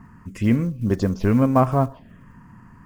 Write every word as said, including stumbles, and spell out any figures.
Team mit dem Filmemacher